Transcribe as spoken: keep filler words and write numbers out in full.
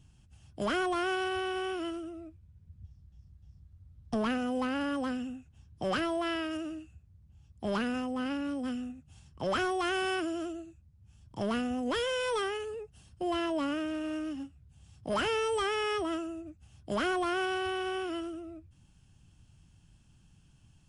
La la. La la la. La la. La la la. La la. La la la. La la. La la la. La la.